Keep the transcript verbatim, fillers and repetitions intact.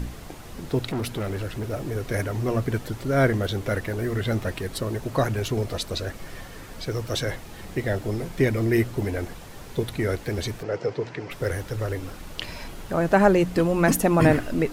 tutkimustyön lisäksi, mitä, mitä tehdään. Me ollaan pidetty tätä äärimmäisen tärkeänä juuri sen takia, että se on niin kuin kahden suuntaista se, se, tota, se ikään kuin tiedon liikkuminen tutkijoiden ja sitten näiden tutkimusperheiden välillä. Joo, ja tähän liittyy mun mielestä semmoinen,